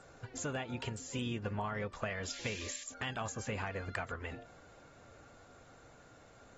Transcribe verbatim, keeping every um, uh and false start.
so that you can see the Mario player's face, and also say hi to the government.